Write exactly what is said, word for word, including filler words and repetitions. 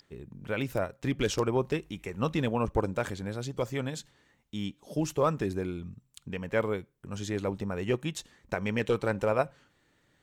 eh, realiza triple sobrebote y que no tiene buenos porcentajes en esas situaciones, y justo antes del, de meter, no sé si es la última de Jokic, también mete otra entrada